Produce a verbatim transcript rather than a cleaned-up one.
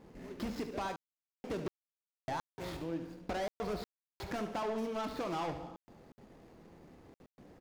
que se paga trinta e dois reais para elas cantar o hino nacional.